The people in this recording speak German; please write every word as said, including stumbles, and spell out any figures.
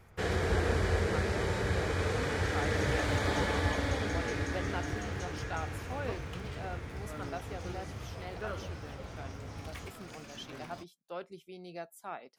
Und wenn natürlich noch Starts folgen, äh, muss man das ja relativ schnell abschütteln können. Das ist ein Unterschied. Da habe ich deutlich weniger Zeit.